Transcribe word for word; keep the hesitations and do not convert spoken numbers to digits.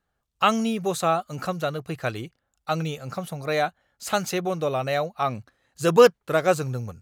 आंनि बसआ ओंखाम जानो फैखालि आंनि ओंखाम संग्राया सानसे बन्द लानायाव आं जोबोद रागा जोंदोंमोन।